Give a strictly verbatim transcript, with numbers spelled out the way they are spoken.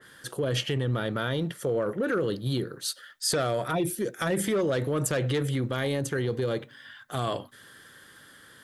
question in my mind for literally years. So I, f- I feel like once I give you my answer, you'll be like, oh,